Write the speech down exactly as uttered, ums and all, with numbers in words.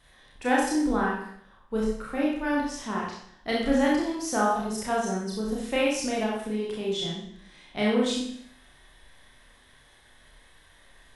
dressed in black, with crape round his hat, and presented himself at his cousin's with a face made up for the occasion, in which he